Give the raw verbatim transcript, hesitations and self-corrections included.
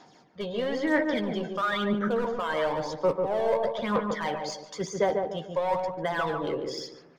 The user can define profiles for all account types to set default values.